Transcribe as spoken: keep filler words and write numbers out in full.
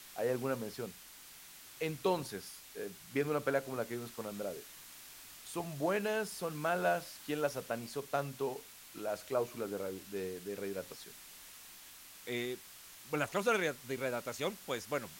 hay alguna mención. Entonces, eh, viendo una pelea como la que vimos con Andrade, ¿son buenas, son malas? ¿Quién las satanizó tanto las cláusulas de, re, de, de rehidratación? Eh, bueno, las cláusulas de rehidratación, pues bueno,